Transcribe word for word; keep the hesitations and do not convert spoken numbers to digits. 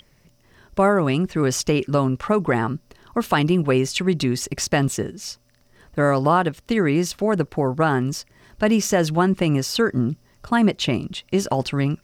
borrowing through a state loan program, or finding ways to reduce expenses. There are a lot of theories for the poor runs, but he says one thing is certain: climate change is altering